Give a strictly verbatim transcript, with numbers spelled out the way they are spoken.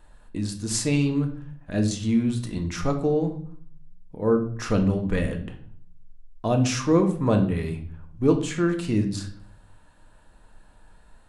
is the same as used in truckle or trundle bed. On Shrove Monday, Wiltshire kids